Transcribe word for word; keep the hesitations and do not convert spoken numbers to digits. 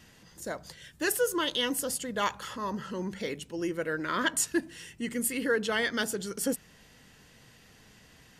So this is my Ancestry dot com homepage, believe it or not. You can see here a giant message that says